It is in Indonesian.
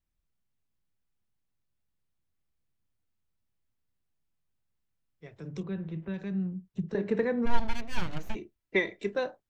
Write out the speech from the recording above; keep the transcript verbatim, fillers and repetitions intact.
Ya tentu kan kita kan kita kita kan ngomongin apa sih? Kayak kita